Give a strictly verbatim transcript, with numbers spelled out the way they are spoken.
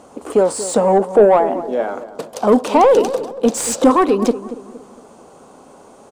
It feels so foreign. Yeah. Okay, it's starting to